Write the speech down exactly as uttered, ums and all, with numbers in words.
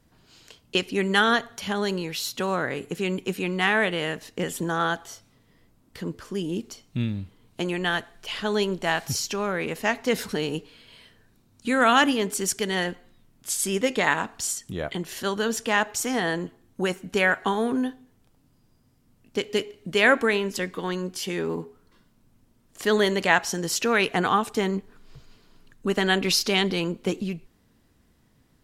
if you're not telling your story, if you if your narrative is not complete mm. and you're not telling that story effectively, your audience is going to see the gaps yeah. and fill those gaps in with their own, th- th- their brains are going to fill in the gaps in the story, and often with an understanding that you